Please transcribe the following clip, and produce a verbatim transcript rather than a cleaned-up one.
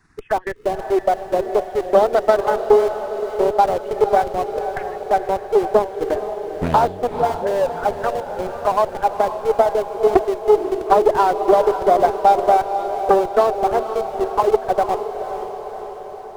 شهرستان پیوستگاری با سیزده نفر هم به مراکز درمان درمان اعزام شدن. از از همون انتخاب اولیه بعد از تیم‌های ارزیاب سالح‌فر و اوزان و همچنین تیم‌های خدمات